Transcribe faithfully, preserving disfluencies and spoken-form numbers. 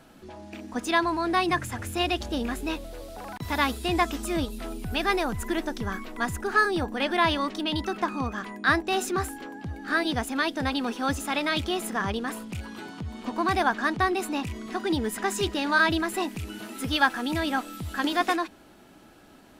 こちらも問題なく作成できていますね。ただいってんだけ注意。メガネを作るときはマスク範囲をこれぐらい大きめに取った方が安定します。範囲が狭いと何も表示されないケースがあります。ここまでは簡単ですね。特に難しい点はありません。次は髪の色、髪型の